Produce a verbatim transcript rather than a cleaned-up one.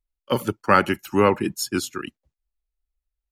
of the project throughout its history.